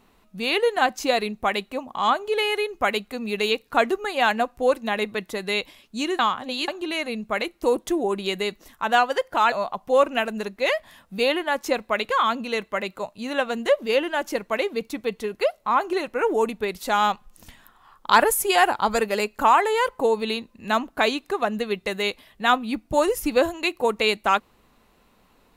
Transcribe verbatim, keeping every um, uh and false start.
வேலு நாச்சியாரின் படைக்கும் ஆங்கிலேயரின் படைக்கும் இடையே கடுமையான போர் நடைபெற்றது. இரு ஆங்கிலேயரின் படை தோற்று ஓடியது. அதாவது போர் நடந்திருக்கு வேலு நாச்சியார் படைக்கும் ஆங்கிலேயர் படைக்கும். இதுல வந்து வேலு நாச்சியார் படை வெற்றி பெற்றிருக்கு, ஆங்கிலேயர் படை ஓடி போயிருச்சாம். அரசியார் அவர்களை காளையார் கோவிலின் நம் கைக்கு வந்து விட்டது. நாம் இப்போது சிவகங்கை கோட்டையை தாக்கி